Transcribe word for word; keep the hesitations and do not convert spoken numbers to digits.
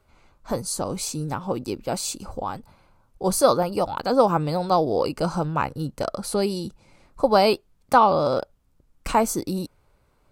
很熟悉，然后也比较喜欢。我是有在用啊，但是我还没弄到我一个很满意的，所以会不会到了开始一